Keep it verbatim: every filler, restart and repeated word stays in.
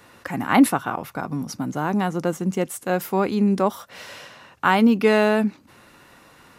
Keine einfache Aufgabe, muss man sagen. Also da sind jetzt äh, vor Ihnen doch einige